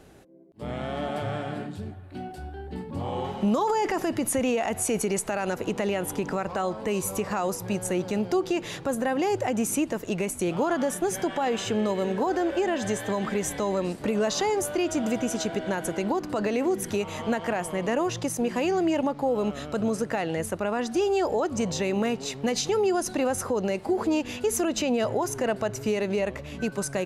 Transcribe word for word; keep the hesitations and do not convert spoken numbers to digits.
Новое кафе-пиццерия от сети ресторанов «Итальянский квартал Tasty House Pizza и Кентукки» поздравляет одесситов и гостей города с наступающим Новым годом и Рождеством Христовым. Приглашаем встретить две тысячи пятнадцатый год по-голливудски на красной дорожке с Михаилом Ермаковым под музыкальное сопровождение от диджей Match. Начнем его с превосходной кухни и с вручения Оскара под фейерверк. И пускай